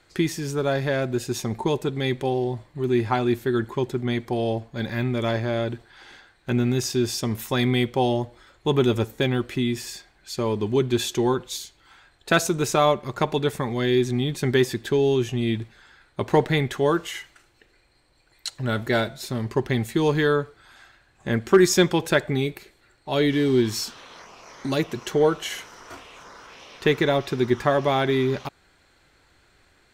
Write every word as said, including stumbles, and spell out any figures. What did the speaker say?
pieces that I had. This is some quilted maple, really highly figured quilted maple, an end that I had. And then this is some flame maple, a little bit of a thinner piece, so the wood distorts. Tested this out a couple different ways, and you need some basic tools. You need a propane torch, and I've got some propane fuel here, and pretty simple technique. All you do is light the torch, take it out to the guitar body.